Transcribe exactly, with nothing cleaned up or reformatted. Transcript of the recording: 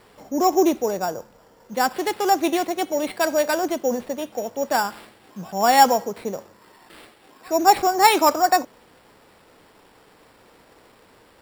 হুড়োহুড়ি পড়ে গেল। যাত্রীদের তোলা ভিডিও থেকে পরিষ্কার হয়ে গেল যে পরিস্থিতি কতটা ভয়াবহ ছিল। সোমবার সন্ধ্যায় এই ঘটনাটা